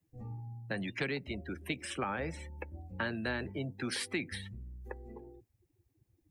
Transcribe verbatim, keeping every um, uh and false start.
Then you cut it into thick slices and then into sticks.